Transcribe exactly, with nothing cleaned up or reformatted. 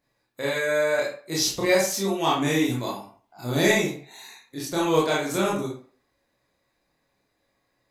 é, expresse um amém, irmão. Amém? Estão localizando?